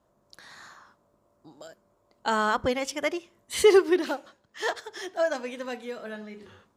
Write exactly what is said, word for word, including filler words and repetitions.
Uh, apa yang nak cakap tadi? Saya lupa dah. Tak apa, tak apa, kita bagi orang lain.